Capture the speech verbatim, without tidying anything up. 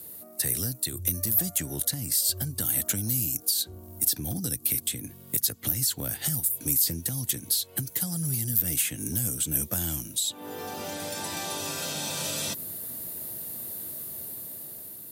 tailored to individual tastes and dietary needs. It's more than a kitchen, it's a place where health meets indulgence and culinary innovation knows no bounds.